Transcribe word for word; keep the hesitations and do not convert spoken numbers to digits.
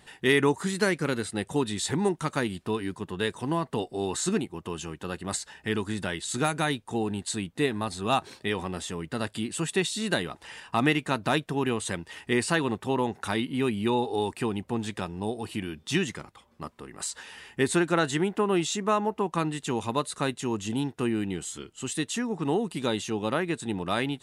えー、ろくじ台からですね、工事専門家会議ということで、この後すぐにご登場いただきます。えー、ろくじ台菅外交についてまずは、えー、お話をいただき、そしてしちじ台はアメリカ大統領選、えー、最後の討論会、いよいよ今日日本時間のお昼じゅうじからとなっております。えー、それから自民党の石破元幹事長派閥会長辞任というニュース、そして中国の王毅外相が来月にも来日